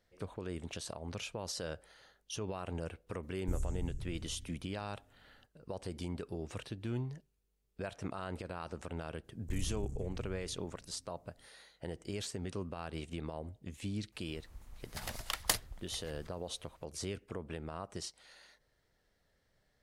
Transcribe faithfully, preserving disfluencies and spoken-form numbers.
toch wel eventjes anders was. Uh, zo waren er problemen van in het tweede studiejaar. Wat hij diende over te doen, werd hem aangeraden voor naar het B U Z O-onderwijs over te stappen. En het eerste middelbaar heeft die man vier keer gedaan. Dus uh, dat was toch wel zeer problematisch.